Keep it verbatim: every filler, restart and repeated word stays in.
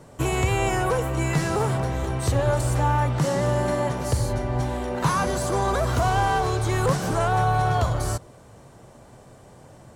Here with you, just like this. I just wanna hold you close.